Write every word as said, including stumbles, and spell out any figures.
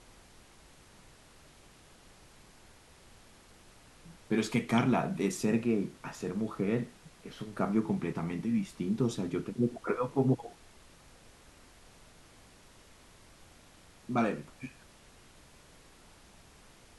Pero es que, Carla, de ser gay a ser mujer es un cambio completamente distinto. O sea, yo te recuerdo como... Vale,